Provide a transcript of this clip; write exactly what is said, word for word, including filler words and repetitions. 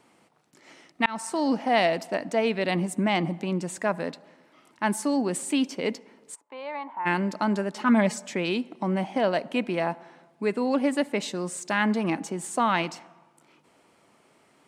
Now Saul heard that David and his men had been discovered, and Saul was seated, spear in hand, under the tamarisk tree on the hill at Gibeah, with all his officials standing at his side.